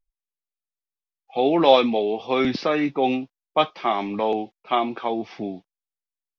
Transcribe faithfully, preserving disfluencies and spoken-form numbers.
好耐無去西貢北潭路探舅父